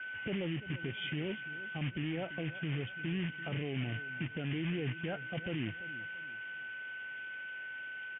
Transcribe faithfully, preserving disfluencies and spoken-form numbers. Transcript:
Per la Diputació amplià els seus estudis a Roma i també viatjà a París.